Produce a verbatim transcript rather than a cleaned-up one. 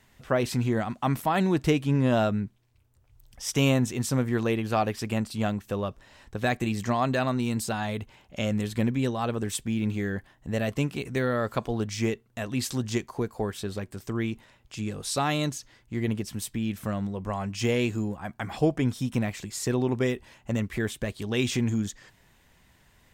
pricing here. I'm I'm fine with taking um, stands in some of your late exotics against young Phillip. The fact that he's drawn down on the inside, and there's going to be a lot of other speed in here, and that I think there are a couple legit, at least legit quick horses, like the three Geoscience. You're going to get some speed from LeBron J, who I'm, I'm hoping he can actually sit a little bit, and then Pure Speculation, who's